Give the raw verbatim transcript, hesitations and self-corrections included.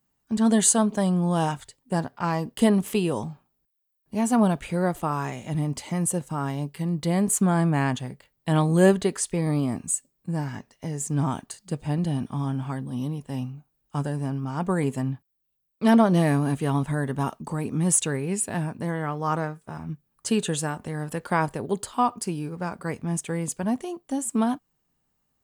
until there's something left that I can feel. Because I want to purify and intensify and condense my magic in a lived experience that is not dependent on hardly anything other than my breathing. I don't know if y'all have heard about Great Mysteries. Uh, there are a lot of um, teachers out there of the craft that will talk to you about Great Mysteries, but I think this might